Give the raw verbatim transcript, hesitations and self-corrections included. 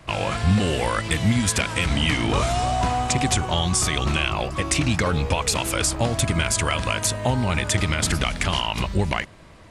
More at Muse dot M U. Tickets are on sale now at T D Garden Box Office, all Ticketmaster outlets, online at Ticketmaster dot com, or by